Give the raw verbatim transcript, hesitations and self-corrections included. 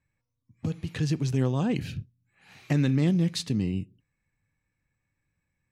but because it was their life. And the man next to me